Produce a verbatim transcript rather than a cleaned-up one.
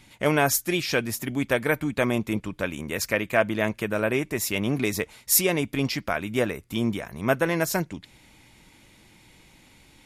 È una striscia distribuita gratuitamente in tutta l'India, è scaricabile anche dalla rete sia in inglese sia nei principali dialetti indiani. Maddalena Santucci.